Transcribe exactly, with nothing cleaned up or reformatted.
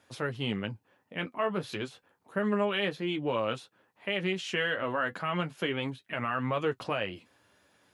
are human, and Arbaces, criminal as he was, had his share of our common feelings and our mother clay.